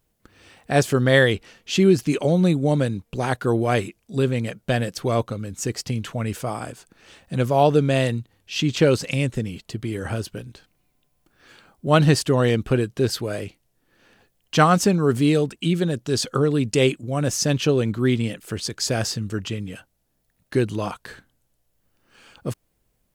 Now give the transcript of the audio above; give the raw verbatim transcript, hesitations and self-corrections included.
As for Mary, she was the only woman, black or white, living at Bennett's Welcome in sixteen twenty-five, and of all the men, she chose Anthony to be her husband. One historian put it this way: Johnson revealed even at this early date one essential ingredient for success in Virginia: good luck.